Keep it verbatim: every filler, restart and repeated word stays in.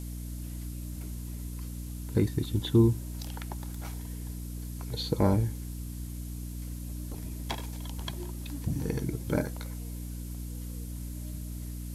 PlayStation two on the side and the back.